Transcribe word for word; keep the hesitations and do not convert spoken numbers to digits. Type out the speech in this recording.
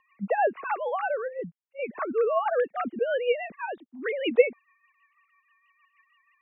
does have a lot of it comes with a lot of responsibility, and it has really big